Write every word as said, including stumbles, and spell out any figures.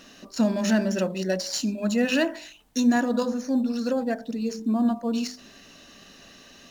co możemy zrobić dla dzieci i młodzieży, i Narodowy Fundusz Zdrowia, który jest monopolistą